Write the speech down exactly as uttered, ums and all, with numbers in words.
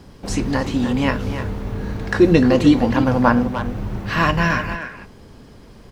สิบนาทีเนี่ยคือหนึ่งนาทีผมทำไปประมาณห้าหน้า